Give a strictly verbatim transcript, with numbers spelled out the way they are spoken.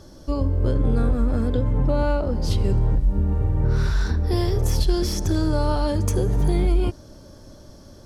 But not about you. It's just a lot to think.